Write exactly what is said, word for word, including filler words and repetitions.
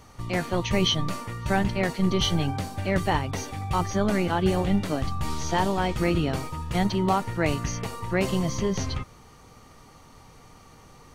air filtration, front air conditioning, airbags, auxiliary audio input, satellite radio, anti-lock brakes, braking assist.